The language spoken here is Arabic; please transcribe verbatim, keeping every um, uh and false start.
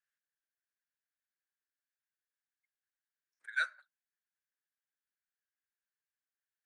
بجد؟